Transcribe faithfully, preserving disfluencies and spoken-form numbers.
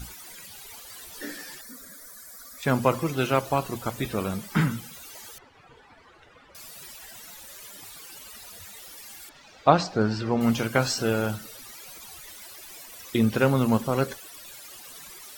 Și am parcurs deja patru capitole. Astăzi vom încerca să intrăm în următoarele